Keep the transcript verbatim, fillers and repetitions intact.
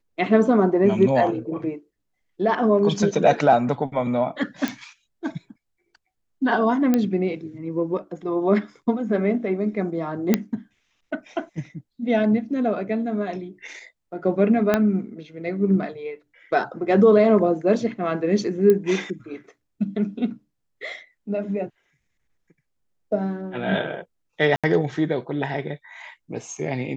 احنا مثلا ما عندناش زيت قلي ممنوع في البيت. لا هو مش كونسبت بيقلي. الأكل عندكم ممنوع. لا هو احنا مش بنقلي يعني. بابا اصل بابا بابا زمان تقريبا كان بيعنف بيعنفنا لو اكلنا مقلي. فكبرنا بقى م- مش بناكل مقليات. بجد والله انا ما بهزرش، احنا ما عندناش ازازه زيت في البيت. ده بجد. ف أنا هي حاجة مفيدة وكل حاجة، بس يعني